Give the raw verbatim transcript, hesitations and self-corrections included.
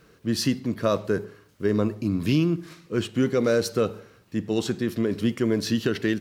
Visitenkarte, wenn man in Wien als Bürgermeister die positiven Entwicklungen sicherstellt.